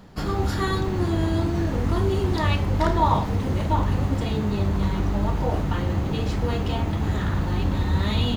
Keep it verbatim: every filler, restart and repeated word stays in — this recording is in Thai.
เข้าข้างมึงก็นี่ไงกูก็บอกกูถึงได้บอกให้มึงใจเย็นๆไงเพราะว่าโกรธไปมันไม่ได้ช่วยแก้ปัญหาอะไรไง